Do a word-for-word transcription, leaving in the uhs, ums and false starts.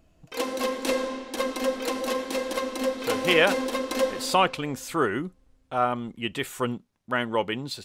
So here, it's cycling through um, your different round robins